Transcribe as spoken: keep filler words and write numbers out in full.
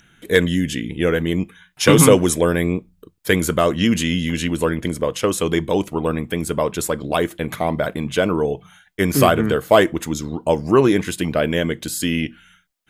and Yuji. You know what I mean? Choso mm-hmm. was learning things about Yuji. Yuji was learning things about Choso. They both were learning things about just like life and combat in general inside mm-hmm. of their fight, which was a really interesting dynamic to see